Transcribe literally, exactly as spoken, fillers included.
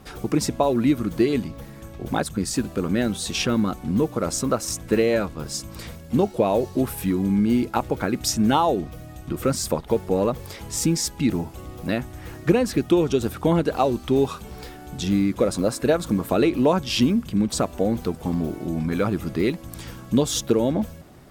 O principal livro dele, o mais conhecido pelo menos, se chama No Coração das Trevas, no qual o filme Apocalipse Now, do Francis Ford Coppola, se inspirou, né? Grande escritor, Joseph Conrad, autor de Coração das Trevas, como eu falei, Lord Jim, que muitos apontam como o melhor livro dele, Nostromo,